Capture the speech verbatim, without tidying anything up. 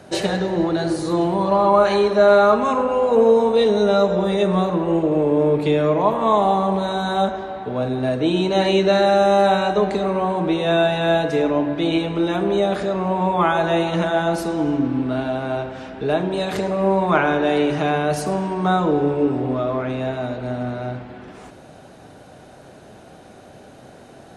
يشهدون الزور وإذا مروا باللغو مروا كراما والذين إذا ذكروا بآيات ربهم لم يخروا عليها سما لم يخروا عليها سما وعيانا.